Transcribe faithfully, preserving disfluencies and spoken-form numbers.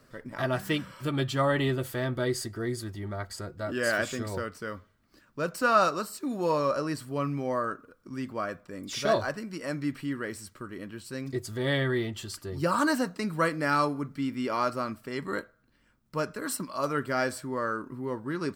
right now. And I think the majority of the fan base agrees with you, Max. That that's yeah, for I think sure. so too. Let's uh let's do uh, at least one more league-wide thing. Sure. I, I think the M V P race is pretty interesting. It's very interesting. Giannis, I think right now would be the odds-on favorite, but there's some other guys who are who are really